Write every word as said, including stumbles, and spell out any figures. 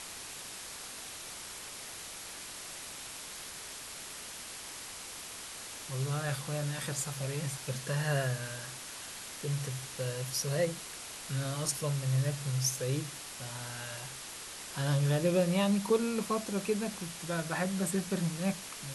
والله يا اخويا، انا اخر سفرية سافرتها كنت في في سوهاج. انا اصلا من هناك من الصعيد. ف انا غالبا يعني كل فترة كده كنت ب- بحب اسافر هناك.